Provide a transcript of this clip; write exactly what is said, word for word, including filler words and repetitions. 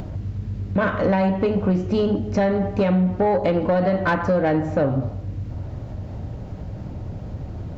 Mak Lai Peng Christine, Chan Tian Po and Gordon Arthur Ransom.